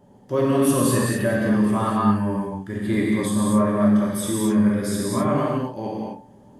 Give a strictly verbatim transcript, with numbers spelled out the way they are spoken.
Poi non so se effettivamente lo fanno perché possono trovare un'attrazione per l'essere umano o